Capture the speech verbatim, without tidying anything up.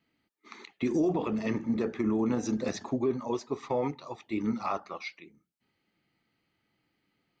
Die oberen Enden der Pylone sind als Kugeln ausgeformt, auf denen Adler stehen.